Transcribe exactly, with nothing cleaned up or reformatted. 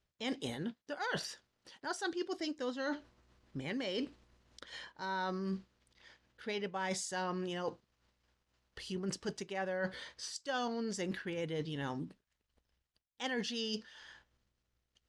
and in the earth. Now, some people think those are man-made, um, created by some, you know, humans put together stones and created, you know, energy.